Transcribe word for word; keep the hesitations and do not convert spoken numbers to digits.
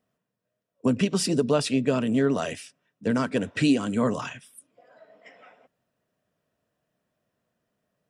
When people see the blessing of God in your life, they're not going to pee on your life.